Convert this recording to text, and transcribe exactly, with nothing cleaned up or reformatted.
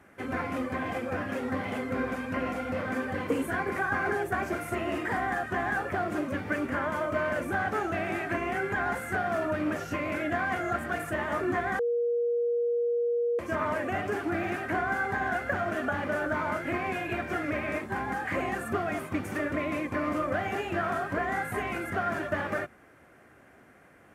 These are the colors I should see. Have found comes in different colors. I believe in the sewing machine. I lost myself now. Joy that took me, color coded by the love he gave to me. His voice speaks to me through the radio. Pressing spotted fabric.